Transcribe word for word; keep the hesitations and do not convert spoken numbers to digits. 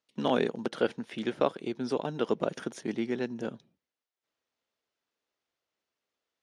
neu und betreffen vielfach ebenso andere beitrittswillige Länder.